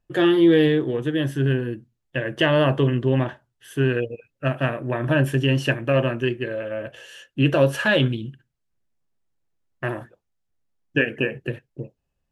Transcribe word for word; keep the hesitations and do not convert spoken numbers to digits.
刚刚因为我这边是呃加拿大多伦多嘛，是呃呃晚饭时间想到了这个一道菜名啊，对对对对，